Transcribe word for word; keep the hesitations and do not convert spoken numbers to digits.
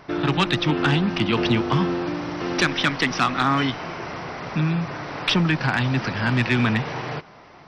rồi bố tự chụp anh kì vô nhiều ó chẳng phim tranh sáng ai ừ, trong lưu thả anh nên thằng hai miền rương mà này